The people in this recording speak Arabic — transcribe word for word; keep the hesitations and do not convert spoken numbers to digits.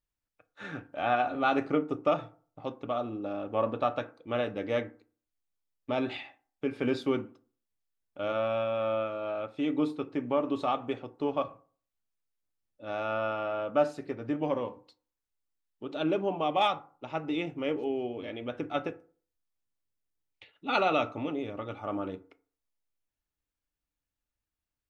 آه، بعد كريمة الطهي تحط بقى البهارات بتاعتك: مرق دجاج، ملح، فلفل اسود. آه في جوزة الطيب برضو ساعات بيحطوها. آه بس كده، دي البهارات. وتقلبهم مع بعض لحد ايه ما يبقوا، يعني ما تبقى تب... لا لا لا، كمون ايه يا راجل، حرام عليك.